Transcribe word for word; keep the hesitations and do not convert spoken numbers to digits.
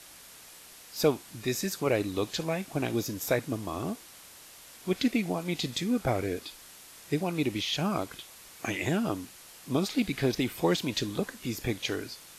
So this is what I looked like when I was inside Mama? What do they want me to do about it? They want me to be shocked. I am. Mostly because they force me to look at these pictures.